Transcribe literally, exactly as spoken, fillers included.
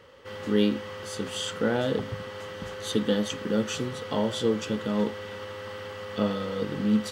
rate, subscribe. Signature Productions. Also check out uh, the Meets